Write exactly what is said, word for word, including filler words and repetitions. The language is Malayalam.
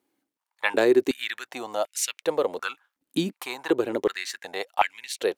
രണ്ടായിരത്തി ഇരുപത്തിയൊന്ന് സെപ്റ്റംബർ മുതൽ ഈ കേന്ദ്രഭരണ പ്രദേശത്തിന്റെ അഡ്മിനിസ്ട്രേറ്റർ